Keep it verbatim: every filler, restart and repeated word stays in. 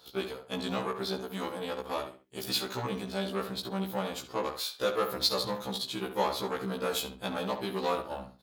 speaker and do not represent the view of any other party. If this recording contains reference to any financial products, that reference does not constitute advice or recommendation and may not be relied upon.